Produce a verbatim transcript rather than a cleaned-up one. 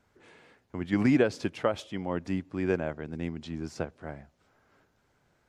And would you lead us to trust you more deeply than ever? In the name of Jesus, I pray.